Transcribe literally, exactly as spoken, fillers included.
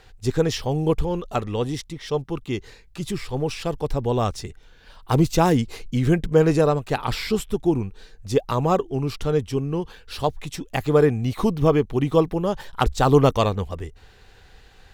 যেখানে সংগঠন আর লজিস্টিক্স সম্পর্কে কিছু সমস্যার কথা বলা আছে। আমি চাই ইভেন্ট ম্যানেজার আমাকে আশ্বস্ত করুন যে আমার অনুষ্ঠানের জন্য সবকিছু একেবারে নিখুঁতভাবে পরিকল্পনা আর চালনা করানো হবে।